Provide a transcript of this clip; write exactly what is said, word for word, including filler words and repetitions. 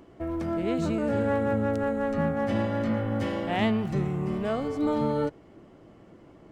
is you, and who knows more?